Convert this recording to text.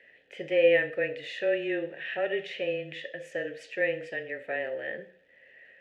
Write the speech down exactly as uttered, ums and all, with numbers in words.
Today I'm going to show you how to change a set of strings on your violin.